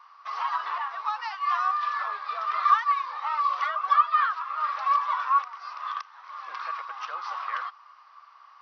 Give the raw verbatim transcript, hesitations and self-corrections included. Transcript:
Catch up with Joseph here.